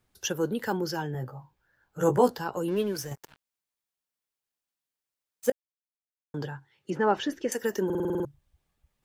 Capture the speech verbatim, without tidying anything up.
przewodnika muzealnego, robota o imieniu Zeta. Zeta mądra i znała wszystkie sekrety muzeum.